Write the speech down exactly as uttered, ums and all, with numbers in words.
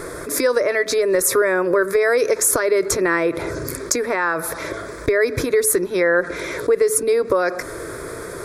Feel the energy in this room. We're very excited tonight to have Barry Peterson here with his new book,